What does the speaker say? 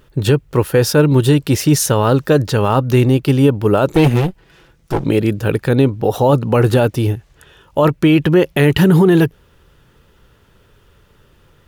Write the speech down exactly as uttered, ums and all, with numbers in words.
जब प्रोफ़ेसर मुझे किसी सवाल का जवाब देने के लिए बुलाते हैं तो मेरी धड़कनें बहुत बढ़ जाती हैं और पेट में ऐंठन होने लग